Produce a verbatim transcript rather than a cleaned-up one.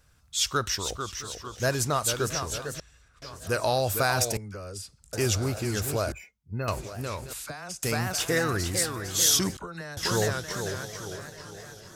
scriptural. scriptural. That is not that scriptural. Is not scriptural. That all that fasting all does is weaken your flesh. No, no. Fasting, fasting carries, carries supernatural, supernatural